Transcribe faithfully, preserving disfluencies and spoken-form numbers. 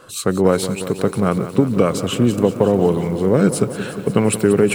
Согласен, что так надо. Тут да, сошлись два паровоза называется, потому что еврей